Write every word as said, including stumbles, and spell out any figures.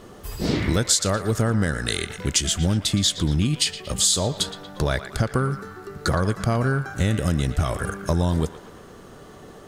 Let's start with our marinade, which is one teaspoon each of salt, black pepper, garlic powder, and onion powder, along with